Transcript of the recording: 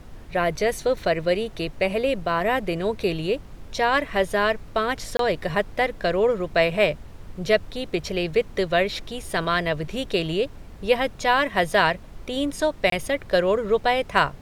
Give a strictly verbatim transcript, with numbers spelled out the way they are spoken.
राजस्व फरवरी के पहले बारह दिनों के लिए चार हजार पाँच सौ इकहत्तर करोड़ रुपए है, जबकि पिछले वित्त वर्ष की समान अवधि के लिए यह चार हजार तीन सौ पैंसठ करोड़ रुपए था।